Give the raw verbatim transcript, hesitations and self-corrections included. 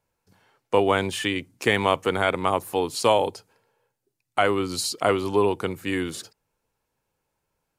But when she came up and had a mouthful of salt, I was I was a little confused.